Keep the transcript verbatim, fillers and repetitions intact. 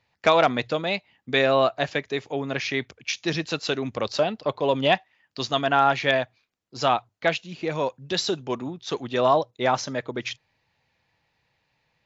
Kaora Mitomi byl effective ownership čtyřicet sedm procent okolo mě, to znamená, že za každých jeho deset bodů, co udělal, já jsem jakoby čtyři.